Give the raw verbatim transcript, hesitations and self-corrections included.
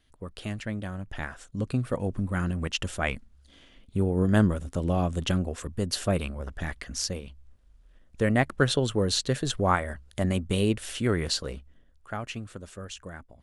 or cantering down a path, looking for open ground in which to fight. You will remember that the law of the jungle forbids fighting where the pack can see. Their neck bristles were as stiff as wire, and they bayed furiously, crouching for the first grapple.